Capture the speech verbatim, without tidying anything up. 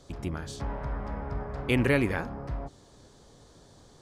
víctimas. En realidad,